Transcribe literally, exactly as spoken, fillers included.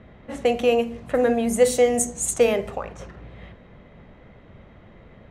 Thinking from a musician's standpoint.